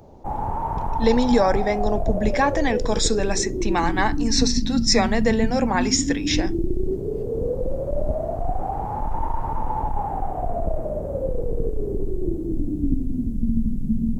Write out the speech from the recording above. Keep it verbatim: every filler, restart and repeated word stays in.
Le migliori vengono pubblicate nel corso della settimana in sostituzione delle normali strisce.